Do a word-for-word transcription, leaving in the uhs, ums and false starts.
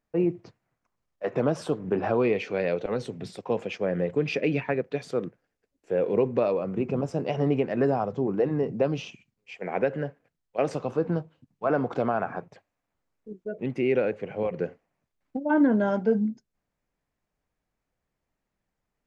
شوية تمسك بالهوية شوية، أو تمسك بالثقافة شوية. ما يكونش أي حاجة بتحصل في أوروبا أو أمريكا مثلا إحنا نيجي نقلدها على طول، لأن ده مش مش من عاداتنا ولا ثقافتنا ولا مجتمعنا حتى. بالظبط. أنت إيه رأيك في الحوار ده؟ طبعا أنا ضد